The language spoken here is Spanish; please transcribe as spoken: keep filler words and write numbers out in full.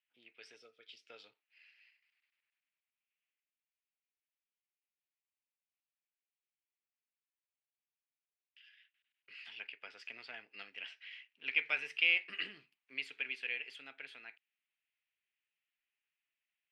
Y pues eso fue chistoso. Lo que pasa es que no sabemos, no mentiras. Lo que pasa es que mi supervisor es una persona